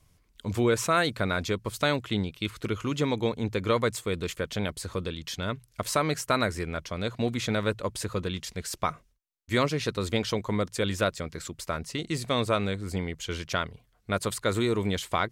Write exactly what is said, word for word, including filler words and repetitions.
W U S A i Kanadzie powstają kliniki, w których ludzie mogą integrować swoje doświadczenia psychodeliczne, a w samych Stanach Zjednoczonych mówi się nawet o psychodelicznych spa. Wiąże się to z większą komercjalizacją tych substancji i związanych z nimi przeżyciami, na co wskazuje również fakt,